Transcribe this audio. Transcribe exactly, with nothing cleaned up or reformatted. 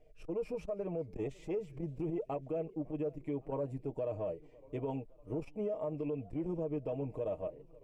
ষোলোশো সালের মধ্যে শেষ বিদ্রোহী আফগান উপজাতিকেও পরাজিত করা হয় এবং রোশনিয়া আন্দোলন দৃঢ়ভাবে দমন করা হয়।